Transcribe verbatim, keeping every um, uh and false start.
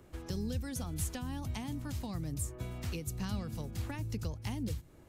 delivers on style and performance. It's powerful, practical, and